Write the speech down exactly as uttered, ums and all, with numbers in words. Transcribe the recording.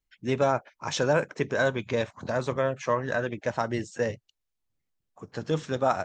ليه بقى؟ عشان اكتب بالقلم الجاف، كنت عايز اجرب شعور القلم الجاف عامل ازاي. كنت طفل بقى،